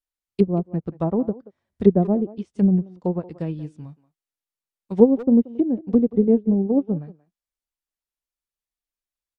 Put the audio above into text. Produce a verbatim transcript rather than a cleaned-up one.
и властный подбородок придавали истину мужского эгоизма. Волосы мужчины были прилежно уложены,